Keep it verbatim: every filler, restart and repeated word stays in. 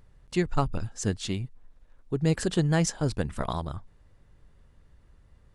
"Dear Papa," said she, "would make such a nice husband for Alma."